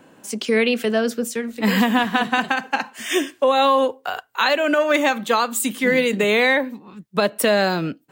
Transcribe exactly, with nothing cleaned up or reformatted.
security for those with certification? Well, I don't know. We have job security there, but um,